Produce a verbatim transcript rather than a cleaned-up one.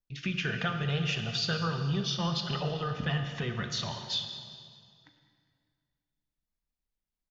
It featured a combination of several new songs and older fan favorite songs.